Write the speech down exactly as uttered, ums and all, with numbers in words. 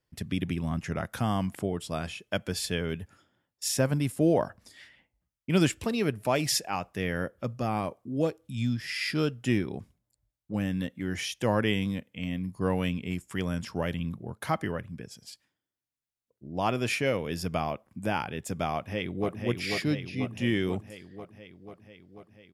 to b two b launcher dot com forward slash episode seventy-four. You know, there's plenty of advice out there about what you should do when you're starting and growing a freelance writing or copywriting business. A lot of the show is about that. It's about, hey, what, hey, what should hey, you what, do hey, what, hey, what, hey, what, hey, what, hey,